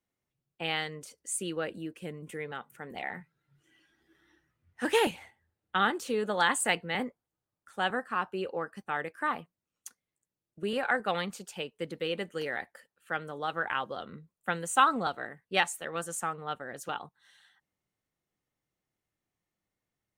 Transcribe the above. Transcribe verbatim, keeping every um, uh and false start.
and see what you can dream up from there. Okay, on to the last segment, clever copy or cathartic cry. We are going to take the debated lyric from the Lover album, from the song Lover. Yes, there was a song Lover as well.